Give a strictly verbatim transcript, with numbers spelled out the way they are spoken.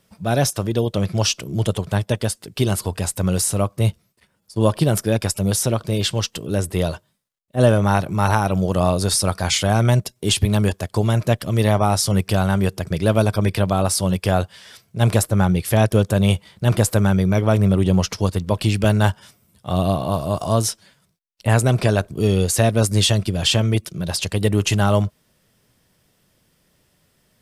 Bár ezt a videót, amit most mutatok nektek, ezt kilenckor kezdtem el összerakni. Szóval kilenckor elkezdtem összerakni, és most lesz dél. Eleve már, már három óra az összerakásra elment, és még nem jöttek kommentek, amire válaszolni kell, nem jöttek még levelek, amikre válaszolni kell. Nem kezdtem el még feltölteni, nem kezdtem el még megvágni, mert ugye most volt egy bak is benne a, a, a, az. Ehhez nem kellett ö, szervezni senkivel semmit, mert ezt csak egyedül csinálom.